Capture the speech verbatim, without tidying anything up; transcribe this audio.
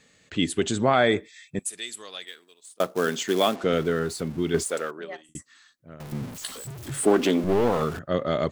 piece, which is why in today's world I get a little stuck where in Sri Lanka there are some Buddhists that are really yes. um, forging war uh,